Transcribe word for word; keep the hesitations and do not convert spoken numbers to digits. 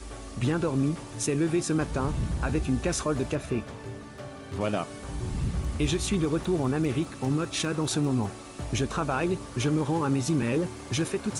Bien dormi, s'est levé ce matin, avec une casserole de café. Voilà. Et je suis de retour en Amérique en mode chat en ce moment. Je travaille, je me rends à mes emails, je fais toutes